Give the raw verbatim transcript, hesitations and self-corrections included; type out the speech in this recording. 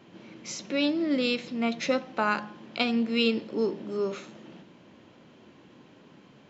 Springleaf Nature Park and Greenwood Grove